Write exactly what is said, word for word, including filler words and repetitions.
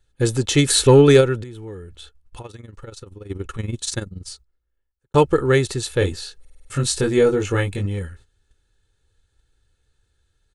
As the chief slowly uttered these words, pausing impressively between each sentence, the culprit raised his face, different to the others' rank and years.